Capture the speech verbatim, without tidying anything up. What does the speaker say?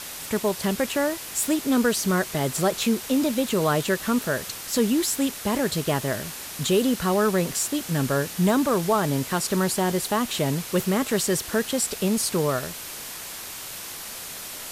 Comfortable temperature? Sleep Number smart beds let you individualize your comfort, so you sleep better together. J D Power ranks Sleep Number number one in customer satisfaction with mattresses purchased in-store.